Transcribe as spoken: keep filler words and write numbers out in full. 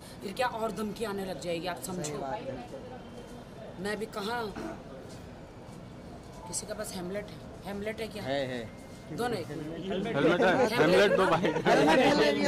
फिर क्या और धमकी आने लग जाएगी, आप समझो। मैं भी कहाँ, किसी के पास हेमलेट है, हेमलेट है क्या? है है दोनों, हेलमेट हेलमेट दो भाई।